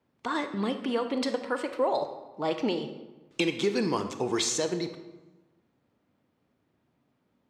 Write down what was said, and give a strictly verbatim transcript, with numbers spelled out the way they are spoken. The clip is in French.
but might be open to the perfect role, like me. In a given month, over seventy...